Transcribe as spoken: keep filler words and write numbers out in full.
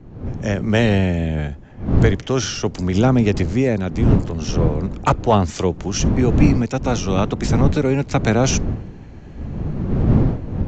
ε, με περιπτώσεις όπου μιλάμε για τη βία εναντίον των ζώων από ανθρώπους οι οποίοι μετά τα ζώα το πιθανότερο είναι ότι θα περάσουν